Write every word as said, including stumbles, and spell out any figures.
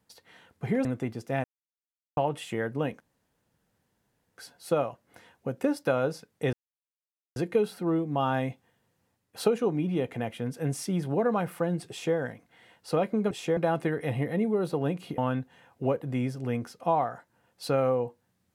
But here's that they just added called shared links. So what this does is it goes through my social media connections and sees what are my friends sharing. So I can go share down there, and here anywhere is a link on what these links are. So